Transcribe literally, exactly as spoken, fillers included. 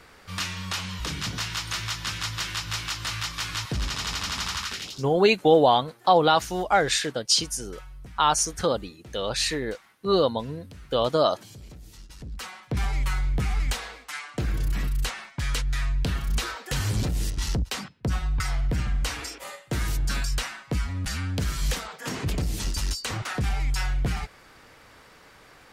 挪威国王奥拉夫二世的妻子阿斯特里德是厄蒙德的